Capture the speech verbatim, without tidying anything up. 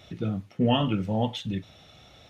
C'est un point de vente des